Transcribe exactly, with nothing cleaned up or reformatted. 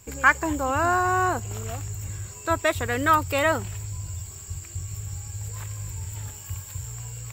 hát không có tôi bé sợ nó kia đâu